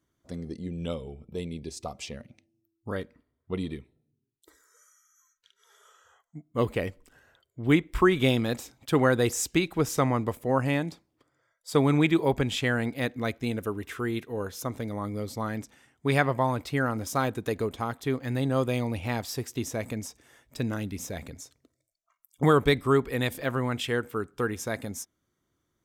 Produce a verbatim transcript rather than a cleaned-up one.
something that you know they need to stop sharing. Right. What do you do? Okay. We pregame it to where they speak with someone beforehand. So when we do open sharing at like the end of a retreat or something along those lines, we have a volunteer on the side that they go talk to, and they know they only have sixty seconds to ninety seconds. We're a big group, and if everyone shared for thirty seconds,